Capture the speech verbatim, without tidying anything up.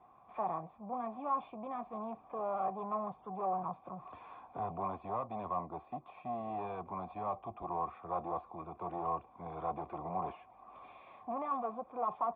Ferenc, bună ziua și bine ați venit din nou în studioul nostru. Bună ziua, bine v-am găsit și bună ziua tuturor radioascultătorilor Radio Târgu Mureș. Nu ne-am văzut la față